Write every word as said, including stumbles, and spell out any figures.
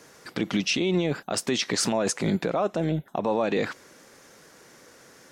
приключениях, о стычках с малайскими пиратами, об авариях